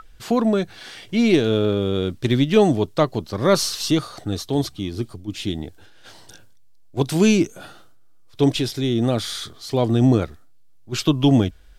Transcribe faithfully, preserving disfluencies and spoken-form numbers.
формы и э, переведем вот так вот раз всех на эстонский язык обучения. Вот вы, в том числе и наш славный мэр, вы что думаете?